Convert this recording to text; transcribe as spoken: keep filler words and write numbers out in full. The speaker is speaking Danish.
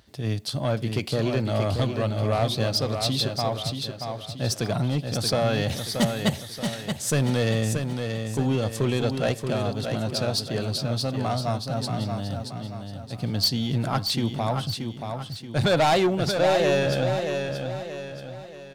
Det tror jeg, vi det kan kalde jeg, det, når Ronda Rousey er, så er der teaserpause næste gang, ikke? Og så send gå ud og få lidt at drikke, og hvis man er tørstig, eller sådan, så er det meget rart, der er sådan en, hvad kan man sige, en aktiv pause. Hvad er der, Jonas?